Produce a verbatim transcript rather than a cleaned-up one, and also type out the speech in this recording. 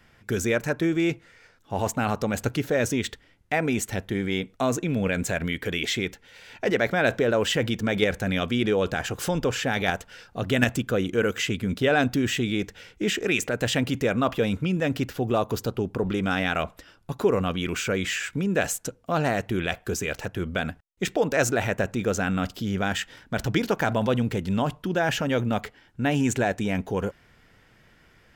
Közérthetővé, ha használhatom ezt a kifejezést, emészthetővé az immunrendszer működését. Egyebek mellett például segít megérteni a védőoltások fontosságát, a genetikai örökségünk jelentőségét, és részletesen kitér napjaink mindenkit foglalkoztató problémájára, a koronavírusra is, mindezt a lehető legközérthetőbben. És pont ez lehetett igazán nagy kihívás, mert ha birtokában vagyunk egy nagy tudásanyagnak, nehéz lehet ilyenkor